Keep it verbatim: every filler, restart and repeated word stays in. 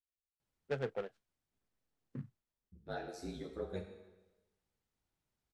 ¿Qué hacer con eso? Vale, sí, yo creo que